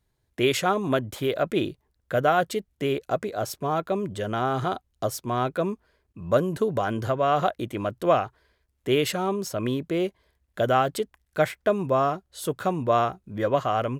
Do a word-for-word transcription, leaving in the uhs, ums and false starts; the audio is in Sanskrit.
तेषां मध्ये अपि कदाचित् ते अपि अस्माकं जनाः अस्माकं बन्धुबान्धवाः इति मत्वा तेषां समीपे कदाचित् कष्टं वा सुखं वा व्यवहारं